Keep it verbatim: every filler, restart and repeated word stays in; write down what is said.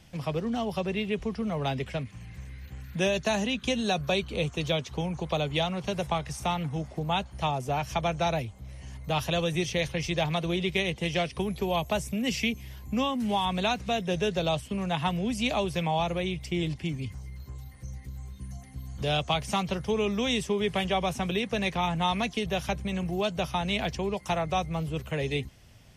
خبرونه او خبري ریپورتونه وړاندې کړم. د تحریک لبیک احتجاج کوونکو پلویانو ته د پاکستان حکومت تازه خبرداري. داخله وزیر شیخ رشید احمد ویلي چې احتجاج کوونکو واپس نشي نو معاملات به د د لاسونو نه هم وزي او ذمہوار وي ټي ال پی وي. د پاکستان تر ټولو لوی صوبې پنجاب اسمبلی په نکاحنامه کې د ختم نبوت د خانه اچولو قرارداد منزور کړی دی.